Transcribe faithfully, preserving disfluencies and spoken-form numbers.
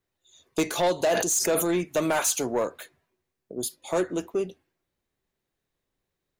They called that discovery the masterwork. It was part liquid,